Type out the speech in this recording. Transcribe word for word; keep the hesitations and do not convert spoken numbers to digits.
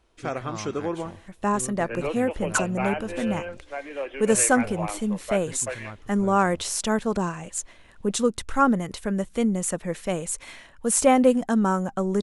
fastened up with hairpins on the nape of the neck, with a sunken, thin face and large, startled eyes, which looked prominent from the thinness of her face, was standing among a